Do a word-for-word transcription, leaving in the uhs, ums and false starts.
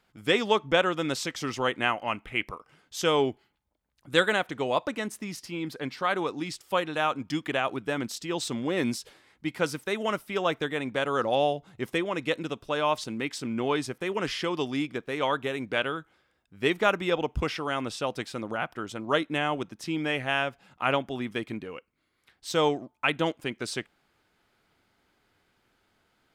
they look better than the Sixers right now on paper. So they're going to have to go up against these teams and try to at least fight it out and duke it out with them and steal some wins, because if they want to feel like they're getting better at all, if they want to get into the playoffs and make some noise, if they want to show the league that they are getting better, they've got to be able to push around the Celtics and the Raptors. And right now, with the team they have, I don't believe they can do it. So I don't think the Sixers